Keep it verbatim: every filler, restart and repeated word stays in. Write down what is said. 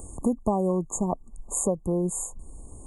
"Goodbye, old chap," said Bruce.